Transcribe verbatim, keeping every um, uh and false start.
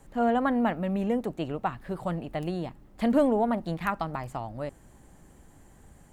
เธอแล้วมันมันมีเรื่องจุกจิกรู้ป่ะคือคนอิตาลีอ่ะฉันเพิ่งรู้ว่ามันกินข้าวตอนบ่ายสองเว้ย